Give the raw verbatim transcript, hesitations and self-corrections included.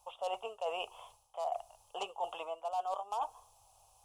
vostè li tinc que dir que l'incompliment de la norma